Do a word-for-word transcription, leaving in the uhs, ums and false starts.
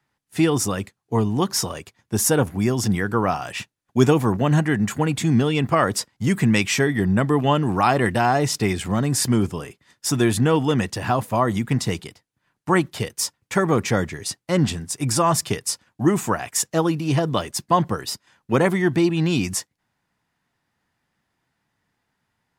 feels like, or looks like the set of wheels in your garage. With over one hundred twenty-two million parts, you can make sure your number one ride or die stays running smoothly, so there's no limit to how far you can take it. Brake kits, turbochargers, engines, exhaust kits, roof racks, L E D headlights, bumpers, whatever your baby needs.